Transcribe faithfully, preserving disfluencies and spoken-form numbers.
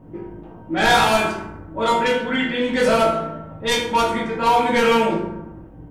मैं आज और अपनी पूरी टीम के साथ एक बात की चेतावनी दे रहा हूं